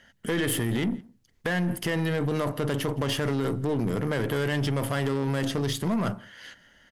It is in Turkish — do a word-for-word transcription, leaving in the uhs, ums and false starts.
Öyle söyleyeyim. Ben kendimi bu noktada çok başarılı bulmuyorum. Evet, öğrencime faydalı olmaya çalıştım ama